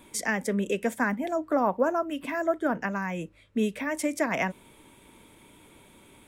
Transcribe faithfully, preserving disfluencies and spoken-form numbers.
อาจจะมีเอกสารให้เรากรอกว่าเรามีค่าลดหย่อนอะไรมีค่าใช้จ่ายอะไร